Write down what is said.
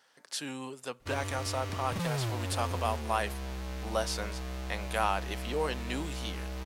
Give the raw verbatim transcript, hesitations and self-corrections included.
to the Back Outside Podcast, where we talk about life, lessons, and God. If you're new here,